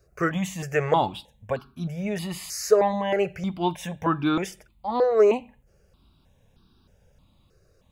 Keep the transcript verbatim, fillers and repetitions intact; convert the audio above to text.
produces the most, but it uses so many people to produce only